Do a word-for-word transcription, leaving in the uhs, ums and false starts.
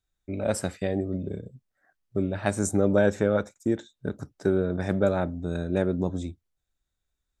للأسف يعني، واللي, واللي حاسس إن أنا ضيعت فيها وقت كتير، كنت بحب ألعب لعبة بابجي.